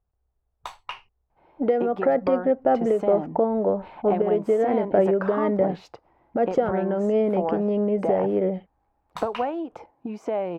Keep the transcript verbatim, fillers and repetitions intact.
Democratic Republic of Congo oberejirane pa Uganda bachano nongene kinyingi Zaire. But wait, you say,